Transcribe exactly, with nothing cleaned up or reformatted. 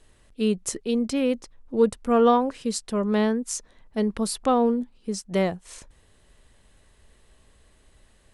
It indeed would prolong his torments and postpone his death.